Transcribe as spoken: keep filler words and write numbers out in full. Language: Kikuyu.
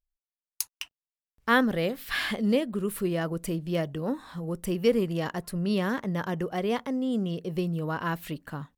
AMREF nĩ ngurubu ya gũteithia andũ, gũteithĩrĩria atumia na andũ arĩa anini thĩinĩ wa Afrika.